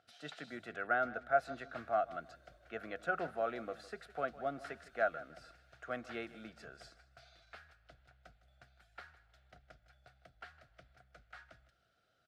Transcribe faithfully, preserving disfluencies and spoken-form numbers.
distributed around the passenger compartment, giving a total volume of six point one six gallons, twenty-eight liters.